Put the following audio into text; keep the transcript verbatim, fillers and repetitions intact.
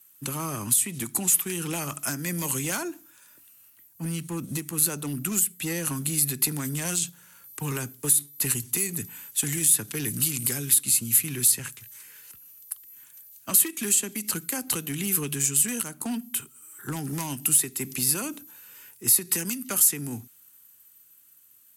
ensuite de construire là un mémorial. On y déposa donc douze pierres en guise de témoignage pour la postérité. Ce lieu s'appelle Gilgal, ce qui signifie le cercle. Ensuite, le chapitre quatre du livre de Josué raconte longuement tout cet épisode et se termine par ces mots.